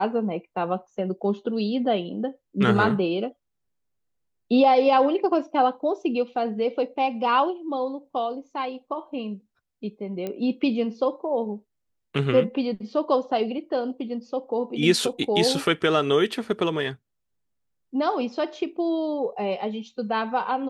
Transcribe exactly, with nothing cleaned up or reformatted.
casa, né, que estava sendo construída ainda, de Aham. madeira. E aí a única coisa que ela conseguiu fazer foi pegar o irmão no colo e sair correndo, entendeu? E pedindo socorro. Uhum. Pedindo socorro, saiu gritando, pedindo socorro, pedindo Isso, i- isso socorro. foi pela noite ou foi pela manhã? Não, isso é tipo, é, a gente estudava à